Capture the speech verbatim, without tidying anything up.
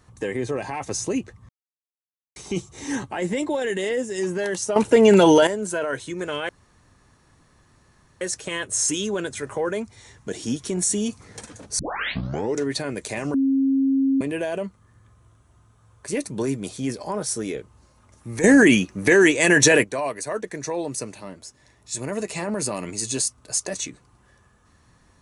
there. He was sort of half asleep. I think what it is, is there's something in the lens that our human eyes can't see when it's recording, but he can see. So every time the camera pointed at him. Because you have to believe me, he's honestly a very, very energetic dog. It's hard to control him sometimes. Just whenever the camera's on him, he's just a statue.